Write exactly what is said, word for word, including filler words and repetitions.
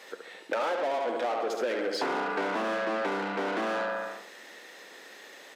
Now, I've often taught this thing, this